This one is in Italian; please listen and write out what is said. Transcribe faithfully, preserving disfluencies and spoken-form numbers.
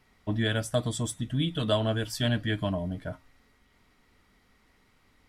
L'audio era stato sostituito da una versione più economica.